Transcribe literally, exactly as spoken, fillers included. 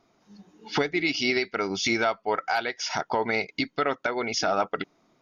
Fue dirigida y producida por Alex Jácome y protagonizada por